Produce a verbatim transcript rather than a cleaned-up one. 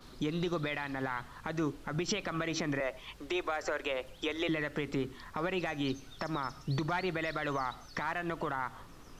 ಎಂದಿಗೂ ಬೇಡ ಅನ್ನಲ್ಲ. ಅದು ಅಭಿಷೇಕ್ ಅಂಬರೀಷ್ ಅಂದರೆ ಡಿ ಬಾಸ್ ಅವ್ರಿಗೆ ಎಲ್ಲಿಲ್ಲದ ಪ್ರೀತಿ. ಅವರಿಗಾಗಿ ತಮ್ಮ ದುಬಾರಿ ಬೆಲೆ ಬಾಳುವ ಕಾರನ್ನು ಕೂಡ